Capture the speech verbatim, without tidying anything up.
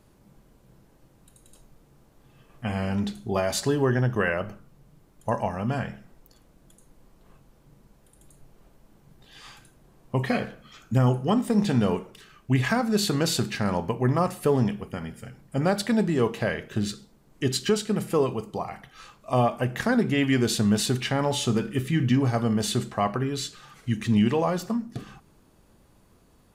And lastly, we're going to grab our R M A. Okay, now one thing to note, we have this emissive channel, but we're not filling it with anything. And that's going to be okay, because it's just going to fill it with black. Uh, I kind of gave you this emissive channel so that if you do have emissive properties, you can utilize them.